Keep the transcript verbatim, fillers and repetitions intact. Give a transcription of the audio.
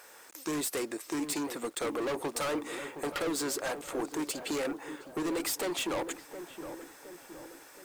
Thursday the thirteenth of October local time, and closes at four thirty p m with an extension option.